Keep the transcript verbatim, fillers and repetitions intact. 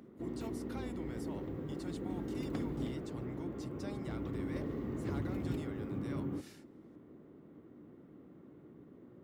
고척 스카이돔에서 이천십오 케이비오기 전국 직장인 야구대회 사 강전이 열렸는데요.